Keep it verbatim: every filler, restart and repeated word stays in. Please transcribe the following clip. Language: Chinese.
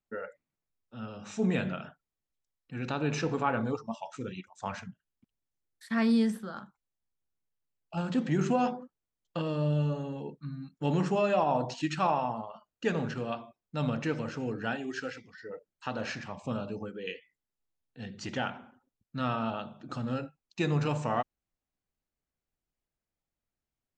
是呃负面的，就是它对社会发展没有什么好处的一种方式呢？啥意思？呃，就比如说，呃，嗯，我们说要提倡电动车，那么这个时候燃油车是不是它的市场份额就会被呃挤占？那可能电动车反而